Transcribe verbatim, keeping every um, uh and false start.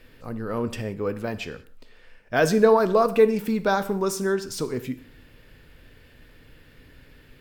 on your own tango adventure. As you know, I love getting feedback from listeners, so if you